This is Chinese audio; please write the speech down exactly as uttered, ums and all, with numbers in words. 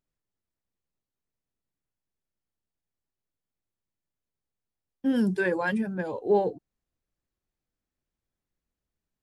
嗯，对，完全没有。我